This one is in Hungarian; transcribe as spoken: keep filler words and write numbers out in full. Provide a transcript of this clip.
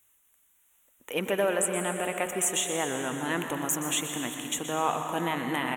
Én például az ilyen embereket biztos, hogy jelölöm, ha nem tudom azonosítani, hogy kicsoda, akkor nem, ne